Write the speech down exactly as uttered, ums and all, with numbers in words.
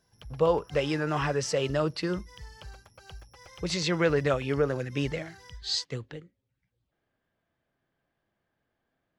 boat that you don't know how to say no to, which is you really don't. You really want to be there. Stupid.